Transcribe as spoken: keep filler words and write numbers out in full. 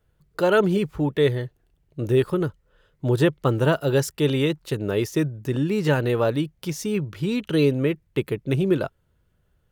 करम ही फूटे हैं, देखो न, मुझे पंद्रह अगस्त के लिए चेन्नई से दिल्ली जाने वाली किसी भी ट्रेन में टिकट नहीं मिला।